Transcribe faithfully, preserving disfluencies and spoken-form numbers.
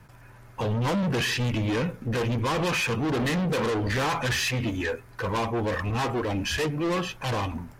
El nom d'Assíria derivava segurament d'abreujar Assíria, que va governar durant segles Aram.